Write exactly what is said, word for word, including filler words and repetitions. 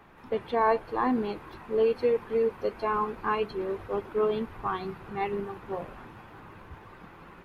The dry climate later proved the town ideal for growing fine merino wool.